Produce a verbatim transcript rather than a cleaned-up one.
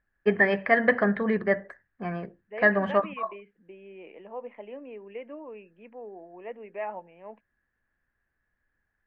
جدا. الكلب كان طولي بجد، يعني كلب ما دايما ده شاء بي الله. بي بي اللي هو بيخليهم يولدوا ويجيبوا ولاد ويبيعهم، يعني هو